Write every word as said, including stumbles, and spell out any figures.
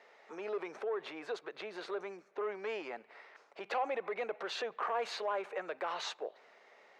me living for Jesus, but Jesus living through me. And he taught me to begin to pursue Christ's life in the gospel.